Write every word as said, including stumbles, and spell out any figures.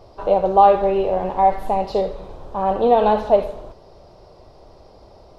They have a library or an art centre, and you know, a nice place